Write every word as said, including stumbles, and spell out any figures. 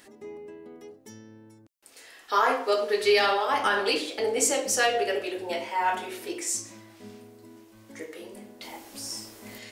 Hi, welcome to G I Y. I'm Lish, and in this episode we're going to be looking at how to fix dripping taps.